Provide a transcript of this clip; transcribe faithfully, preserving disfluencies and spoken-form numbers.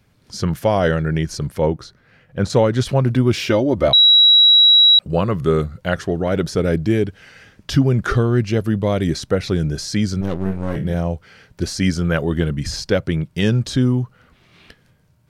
some fire underneath some folks. And so I just wanted to do a show about one of the actual write-ups that I did to encourage everybody, especially in this season that we're in right now, the season that we're going to be stepping into.